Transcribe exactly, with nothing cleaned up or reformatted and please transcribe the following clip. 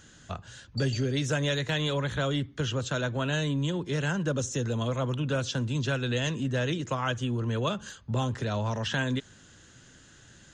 بە گوێرەی زانیاریەکانی ئەو ڕێکخراوی پشت بە چالاکوانانی نێو ئێران دەبەستێت لە ماوەی ڕابردوودا چەندین جار لەلایەن ئیدارەی ئیتلاعاتی ورمێوە بانکراوە هەڕەشان